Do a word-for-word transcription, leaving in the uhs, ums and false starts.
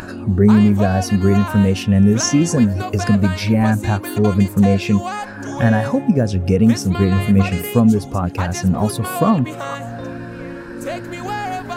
bringing you guys some great information. And this season is going to be jam-packed full of information. And I hope you guys are getting some great information from this podcast and also from